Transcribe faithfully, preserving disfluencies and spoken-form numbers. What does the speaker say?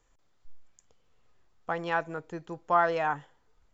понятно ты тупая